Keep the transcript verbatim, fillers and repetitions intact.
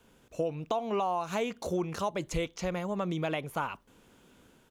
ผมต้องรอให้คุณเข้าไปเช็คใช่ไหมว่ามันมีแมลงสาบ